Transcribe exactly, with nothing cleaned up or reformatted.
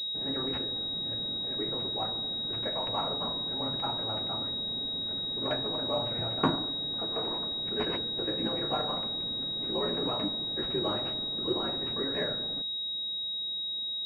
and then you release it, and it, and it refills with water. Just check off the bottom of the pump, and one at the top that allows the top line. We'll go ahead and put one as well and show you how it's done. So this is the fifty millimeter bladder pump. You can lower it into the well. There's two lines. The blue line is for your air.